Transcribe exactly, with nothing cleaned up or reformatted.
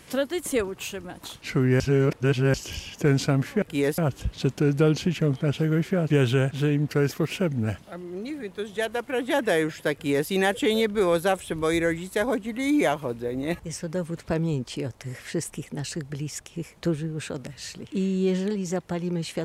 tradycję utrzymać. Czuję, że, że jest ten sam świat, jest. że to jest dalszy ciąg naszego świata, wierzę, że im to jest potrzebne. A nie wiem, to z dziada, pradziada już taki jest, inaczej nie było zawsze, bo i rodzice chodzili i ja chodzę, nie? Jest to dowód pamięci o tych wszystkich naszych bliskich, którzy już odeszli. I jeżeli zapalimy światło,